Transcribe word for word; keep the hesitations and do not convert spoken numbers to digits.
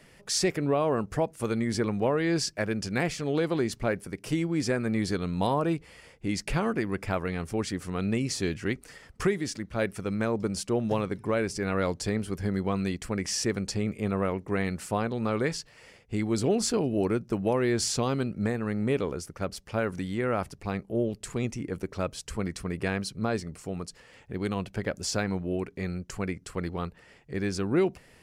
Second rower and prop for the New Zealand Warriors. At international level, he's played for the Kiwis and the New Zealand Māori. He's currently recovering, unfortunately, from a knee surgery. Previously played for the Melbourne Storm, one of the greatest N R L teams, with whom he won the twenty seventeen N R L Grand Final, no less. He was also awarded the Warriors' Simon Mannering Medal as the club's Player of the Year after playing all twenty of the club's twenty twenty games. Amazing performance. And he went on to pick up the same award in twenty twenty-one. It is a real